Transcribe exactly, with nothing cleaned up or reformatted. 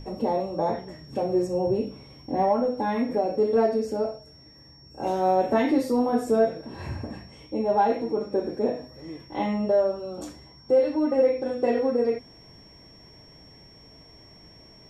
I'm carrying back from this movie. And I want to thank uh, Dil Raju sir. Uh, thank you so much, sir, in the vibe கொடுத்ததுக்கு. And um, Telugu director, Telugu director.